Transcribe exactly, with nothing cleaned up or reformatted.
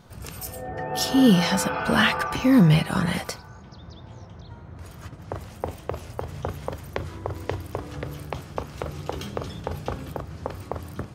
Key has a black pyramid on it.